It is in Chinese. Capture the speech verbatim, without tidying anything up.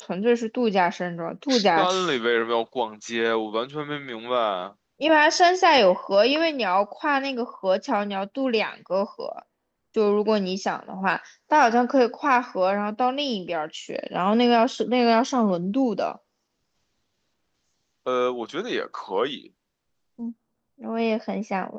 纯粹是度假胜地，度假山里为什么要逛街？我完全没明白。因为它山下有河，因为你要跨那个河桥，你要渡两个河。就如果你想的话，它好像可以跨河，然后到另一边儿去，然后那个要是那个要上轮渡的。呃，我觉得也可以。嗯，我也很想